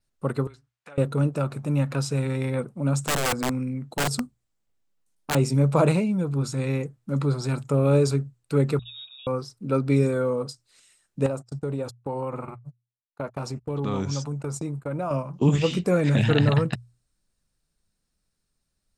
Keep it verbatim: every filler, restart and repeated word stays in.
porque pues, te había comentado que tenía que hacer unas tareas de un curso. Ahí sí me paré y me puse, me puse a hacer todo eso y tuve que los, los videos de las tutorías por ca- casi por uno- Todos. 1.5, no, un Uy. poquito menos, pero no,